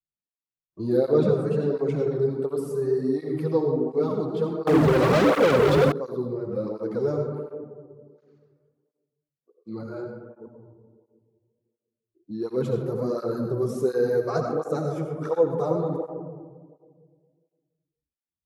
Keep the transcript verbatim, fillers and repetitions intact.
يا باشا مفيش أي مشاكل، أنت بس ييجي كده وياخد شنطة ويغيّر يا باشا ليك عزومة، ده ده كلام. ما يا باشا اتفقنا، أنت بس ابعت لي بس عايز أشوف الخبر بتاع أمك.